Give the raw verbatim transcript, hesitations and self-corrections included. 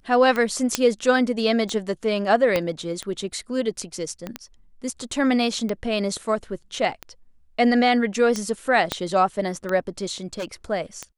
However, since he has joined to the image of the thing other images which exclude its existence, this determination to pain is forthwith checked, and the man rejoices afresh as often as the repetition takes place.